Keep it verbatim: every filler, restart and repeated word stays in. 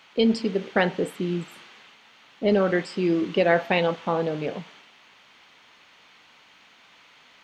into the parentheses in order to get our final polynomial.